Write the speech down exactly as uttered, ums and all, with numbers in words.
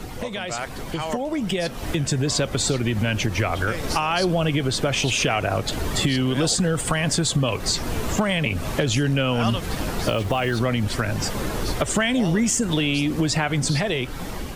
Hey guys, before we get into this episode of The Adventure Jogger, I want to give a special shout out to listener Francis Motes, Franny, as you're known uh, by your running friends. Uh, Franny recently was having some headache